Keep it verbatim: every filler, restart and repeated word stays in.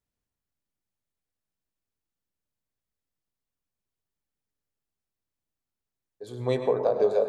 Eso es muy importante, o sea,